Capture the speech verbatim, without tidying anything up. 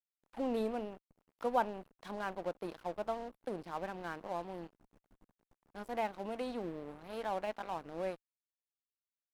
พรุ่งนี้มันก็วันทำงานปกติเขาก็ต้องตื่นเช้าไปทำงานเพราะว่ามึงนักแสดงเขาไม่ได้อยู่ให้เราได้ตลอดนะเว้ย